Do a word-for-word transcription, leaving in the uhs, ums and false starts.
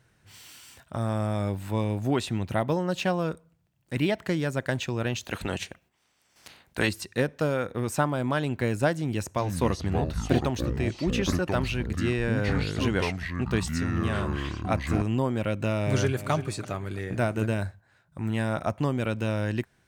В восемь утра было начало. Редко я заканчивал раньше трех ночи. То есть это самое маленькое за день, я спал сорок минут, при том, что ты учишься там же, где живешь. Ну, то есть у меня от номера до... Вы жили в кампусе там или... Да, да, да. У меня от номера до...